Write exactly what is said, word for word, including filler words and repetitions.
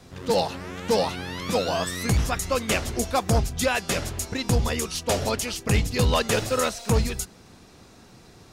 Кто? Кто? Кто? Сыца, кто нет? У кого диабет? Придумают, что хочешь, предела нет. Раскроют